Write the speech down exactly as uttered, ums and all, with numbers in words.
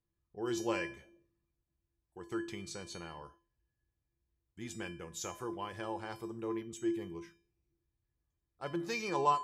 or his leg for thirteen cents an hour. These men don't suffer. Why, hell, half of them don't even speak English. I've been thinking a lot